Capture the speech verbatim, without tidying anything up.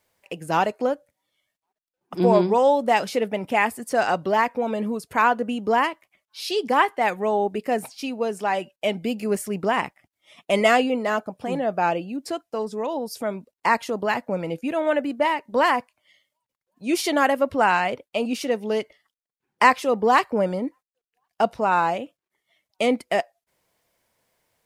exotic look for mm-hmm. a role that should have been casted to a Black woman who's proud to be Black. She got that role because she was like ambiguously Black. And now you're now complaining mm-hmm. about it. You took those roles from actual Black women. If you don't want to be back Black, you should not have applied, and you should have let actual Black women apply and uh,